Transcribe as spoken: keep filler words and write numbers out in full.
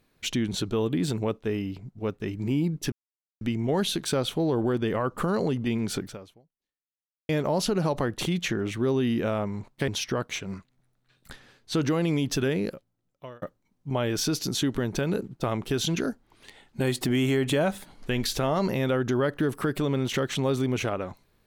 students' abilities and what they what they need to be more successful or where they are currently being successful, and also to help our teachers really um, instruction. So joining me today are my assistant superintendent, Tom Kissinger. Nice to be here, Jeff. Thanks, Tom. And our director of curriculum and instruction, Leslie Machado.